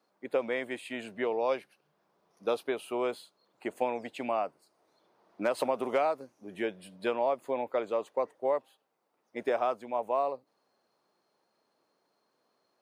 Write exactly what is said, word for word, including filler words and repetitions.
e também vestígios biológicos das pessoas que foram vitimadas. Nessa madrugada, do dia dezenove, foram localizados quatro corpos enterrados em uma vala.